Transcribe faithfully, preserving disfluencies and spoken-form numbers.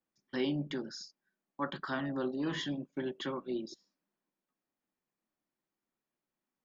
Explain to us what a convolution filter is.